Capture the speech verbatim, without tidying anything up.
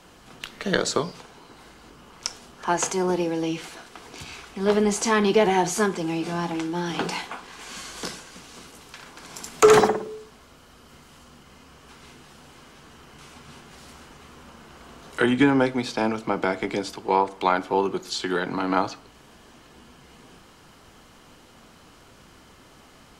Okay, so? Hostility relief. You live in this town, you gotta have something or you go out of your mind. Are you gonna make me stand with my back against the wall, blindfolded with a cigarette in my mouth?